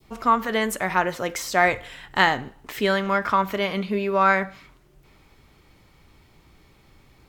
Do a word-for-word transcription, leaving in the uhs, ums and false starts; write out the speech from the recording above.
confidence or how to like start um, feeling more confident in who you are.